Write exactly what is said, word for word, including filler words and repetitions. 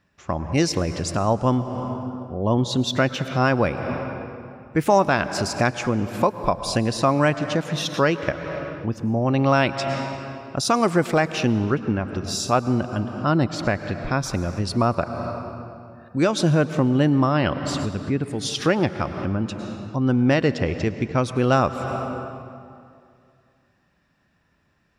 from his latest album, Lonesome Stretch of Highway. Before that, Saskatchewan folk-pop singer-songwriter Jeffrey Straker with Morning Light, a song of reflection written after the sudden and unexpected passing of his mother. We also heard from Lynn Miles with a beautiful string accompaniment on the meditative Because We Love.